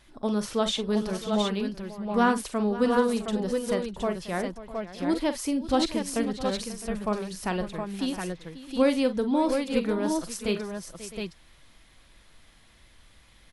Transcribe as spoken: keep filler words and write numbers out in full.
on a slushy winter's morning, glanced from a window into the said courtyard, he would have seen Plushkin's servitors performing salutary feats, worthy of the most vigorous of state.